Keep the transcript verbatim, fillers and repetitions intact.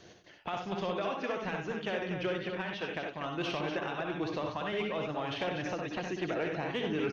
پس مطالعاتی را تنظیم کردیم جایی که پنج شرکت کننده شاهد عمل گستاخانه یک آزمایشگر نسبت به کسی که برای تحقیق